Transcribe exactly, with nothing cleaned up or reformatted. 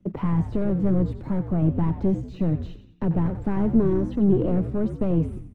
The pastor of Village Parkway Baptist Church, about five miles from the Air Force Base,